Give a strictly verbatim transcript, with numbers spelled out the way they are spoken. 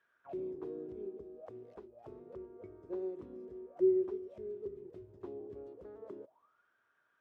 That is really true.